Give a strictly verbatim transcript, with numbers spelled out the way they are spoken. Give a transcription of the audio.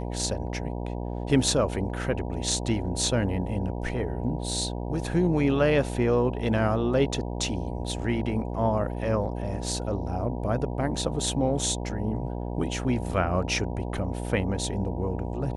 eccentric, himself incredibly Stevensonian in appearance, with whom we lay afield in our later teens reading R L S aloud by the banks of a small stream which we vowed should become famous in the world of letters.